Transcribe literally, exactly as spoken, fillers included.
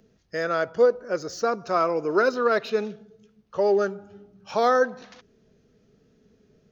And I put as a subtitle, The Resurrection, colon, hard